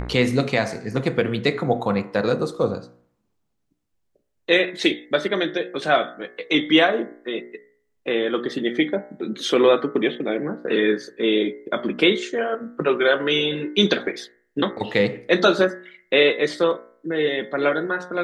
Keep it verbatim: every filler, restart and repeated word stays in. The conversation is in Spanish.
¿Qué es lo que hace? Es lo que permite como conectar las dos cosas. Eh, sí, básicamente, o sea, A P I, eh, eh, lo que significa, solo dato curioso nada más, es eh, Application Programming Interface, ¿no? Ok. Entonces, eh, esto, eh, palabras más, palabras